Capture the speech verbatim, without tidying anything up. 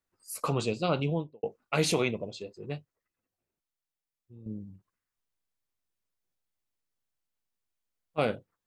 かもしれないです。だから日本と相性がいいのかもしれないですよね。うん。はい。